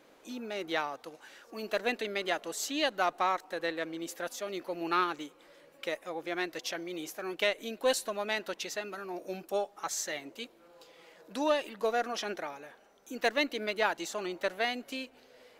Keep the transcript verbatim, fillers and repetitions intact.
immediato, un intervento immediato sia da parte delle amministrazioni comunali che ovviamente ci amministrano, che in questo momento ci sembrano un po' assenti. Due, il governo centrale. Interventi immediati sono interventi